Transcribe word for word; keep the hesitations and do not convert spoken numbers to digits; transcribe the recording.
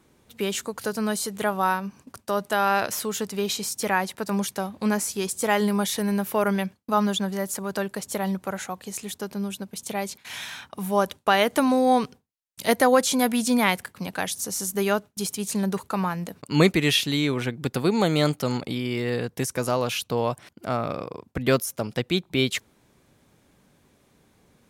печку, кто-то носит дрова, кто-то сушит вещи, стирать, потому что у нас есть стиральные машины на форуме. Вам нужно взять с собой только стиральный порошок, если что-то нужно постирать. Вот, поэтому это очень объединяет, как мне кажется, создает действительно дух команды. Мы перешли уже к бытовым моментам, и ты сказала, что э, придется там топить печку.